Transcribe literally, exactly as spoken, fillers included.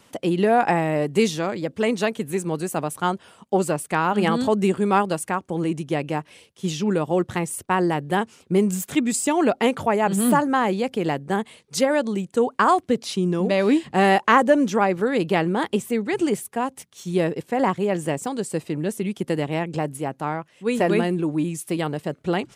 Et là, euh, déjà, il y a plein de gens qui disent, mon Dieu, ça va se rendre aux Oscars. Mm-hmm. Il y a entre autres des rumeurs d'Oscars pour Lady Gaga qui joue le rôle principal là-dedans. Mais une distribution là, incroyable. Mm-hmm. Salma Hayek est là-dedans, Jared Leto, Al Pacino, ben oui. euh, Adam Driver également. Et c'est Ridley Scott qui euh, fait la réalisation de ce film-là. C'est lui qui était derrière Gladiateur, oui, Thelma oui. and Louise. Il en a fait plein.